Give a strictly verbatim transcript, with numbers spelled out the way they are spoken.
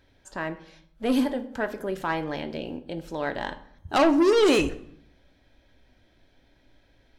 time, they had a perfectly fine landing in Florida. Oh, really?